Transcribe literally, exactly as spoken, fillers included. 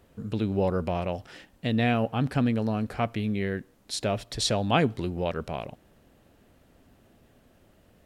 blue water bottle. And now I'm coming along copying your stuff to sell my blue water bottle.